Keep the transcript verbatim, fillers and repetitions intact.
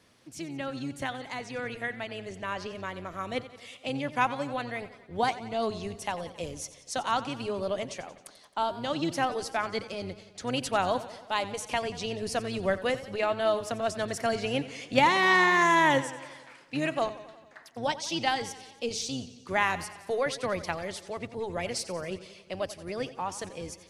To Know You Tell It, as you already heard, my name is Najee Imani Muhammad, and you're probably wondering what Know You Tell It is. So I'll give you a little intro. Uh, Know You Tell It was founded in twenty twelve by Miss Kelly Jean, who some of you work with. We all know, some of us know Miss Kelly Jean. Yes! Beautiful. What she does is she grabs four storytellers, four people who write a story, and what's really awesome is